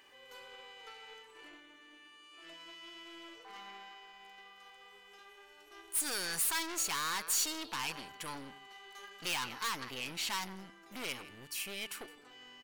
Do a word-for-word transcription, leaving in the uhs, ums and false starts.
自三峡七百里中，两岸连山略无缺处，